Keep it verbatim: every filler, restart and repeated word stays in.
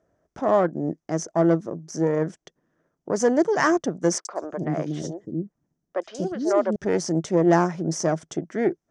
pardon, as Olive observed, was a little out of this combination, but he was not a person to allow himself to droop.